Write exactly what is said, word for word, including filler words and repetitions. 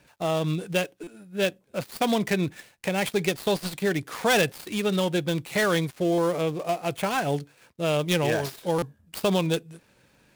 um, that that uh, someone can can actually get Social Security credits even though they've been caring for a, a, a child, uh, you know, yes. or, or someone that